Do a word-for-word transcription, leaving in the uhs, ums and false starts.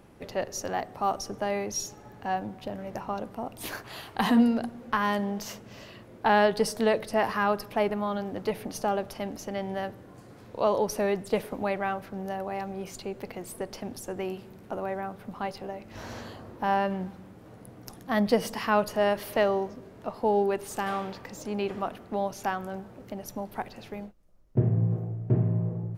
To select parts of those, um, generally the harder parts, um, and uh, just looked at how to play them on and the different style of timps, and in the, well, also a different way round from the way I'm used to, because the timps are the other way round from high to low. Um, and just how to fill a hall with sound, because you need much more sound than in a small practice room.